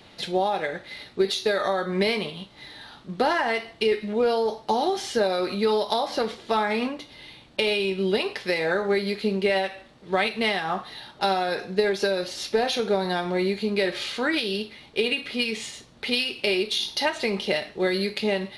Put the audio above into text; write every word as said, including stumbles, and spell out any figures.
water, which there are many, but it will also, you'll also find a link there where you can get, right now, uh, there's a special going on where you can get a free eighty piece pH testing kit where you can